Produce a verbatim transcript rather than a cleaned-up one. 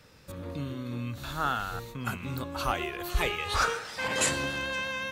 Mm, ha, mm, no, hayır, hayır.